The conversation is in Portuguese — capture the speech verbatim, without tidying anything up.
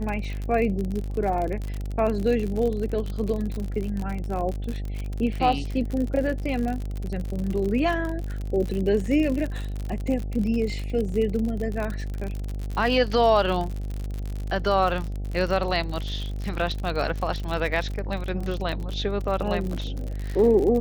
mais feio de decorar, faço dois bolos daqueles redondos um bocadinho mais altos e faço Sim. tipo um cada tema. Por exemplo, um do leão, outro da zebra. Até podias fazer de Madagascar. Ai, adoro! Adoro! Eu adoro lémures. Lembraste-me agora, falaste de Madagascar, lembrei-me dos lémures. Eu adoro lémures. O, o